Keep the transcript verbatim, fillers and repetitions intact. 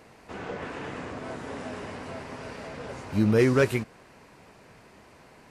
You may recognize